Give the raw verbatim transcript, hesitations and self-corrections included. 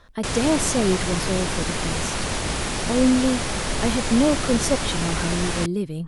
I dare say it was all for the best. Only I had no conception of how you were living.